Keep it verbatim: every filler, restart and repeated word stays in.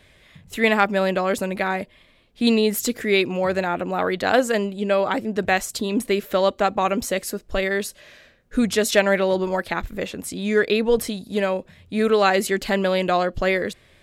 three and a half million dollars on a guy, he needs to create more than Adam Lowry does. And, you know, I think the best teams, they fill up that bottom six with players who just generate a little bit more cap efficiency. You're able to, you know, utilize your ten million dollars players.